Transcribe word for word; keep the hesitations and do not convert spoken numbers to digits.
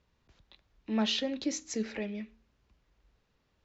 машинки с цифрами